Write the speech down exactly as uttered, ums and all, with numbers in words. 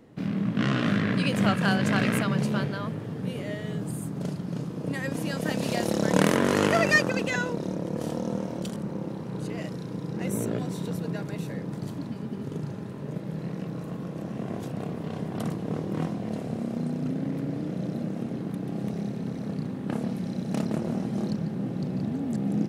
You can tell Tyler's having so much fun, though. He is. You know, it was the only time you guys were. Oh my god, can we go? Shit. I almost just went down my shirt.